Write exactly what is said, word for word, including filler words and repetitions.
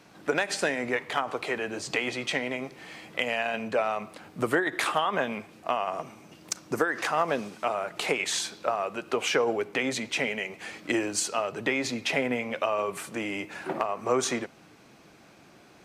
The next thing that get complicated is daisy chaining, and um, the very common uh, the very common uh, case uh, that they'll show with daisy chaining is uh, the daisy chaining of the uh, MOSI